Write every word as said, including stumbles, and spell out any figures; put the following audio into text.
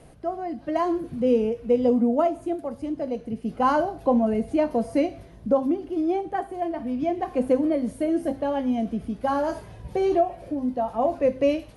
Todo el plan de, del Uruguay cien por ciento electrificado, como decía José, dos mil quinientas eran las viviendas que según el censo estaban identificadas, pero junto a O P P